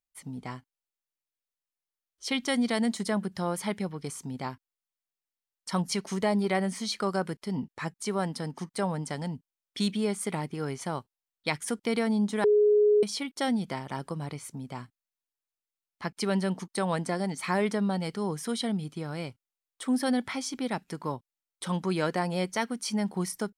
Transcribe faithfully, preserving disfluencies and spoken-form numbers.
있습니다. 실전이라는 주장부터 살펴보겠습니다. 정치 구단이라는 수식어가 붙은 박지원 전 국정원장은 비비에스 라디오에서 약속 대련인 줄 알았는데 실전이다라고 말했습니다. 박지원 전 국정원장은 사흘 전만 해도 소셜미디어에 총선을 팔십 일 앞두고 정부 여당에 짜고 치는 고스톱